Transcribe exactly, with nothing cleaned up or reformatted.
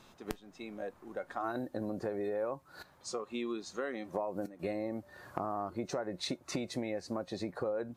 division team at Huracan in Montevideo. So he was very involved in the game. Uh, he tried to che- teach me as much as he could.